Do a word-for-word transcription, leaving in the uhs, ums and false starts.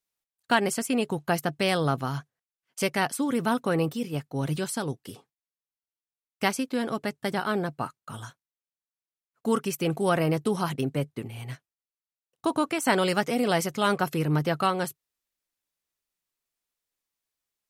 kannessa sinikukkaista pellavaa sekä suuri valkoinen kirjekuori, jossa luki: Käsityön opettaja Anna Pakkala. Kurkistin kuoreen ja tuhahdin pettyneenä. Koko kesän olivat erilaiset lankafirmat ja kangas...